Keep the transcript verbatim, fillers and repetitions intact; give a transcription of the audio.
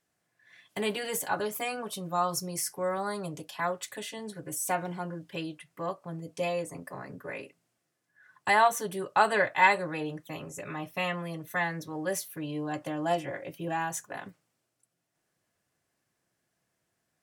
And I do this other thing, which involves me squirreling into couch cushions with a seven hundred page book when the day isn't going great. I also do other aggravating things that my family and friends will list for you at their leisure if you ask them.